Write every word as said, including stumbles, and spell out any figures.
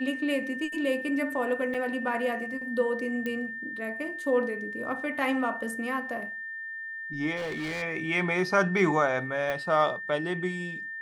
लिख लेती थी, लेकिन जब फॉलो करने वाली बारी आती थी तो दो तीन दिन रह के छोड़ देती थी, और फिर टाइम वापस नहीं आता है। ये ये ये मेरे साथ भी हुआ है। मैं ऐसा पहले भी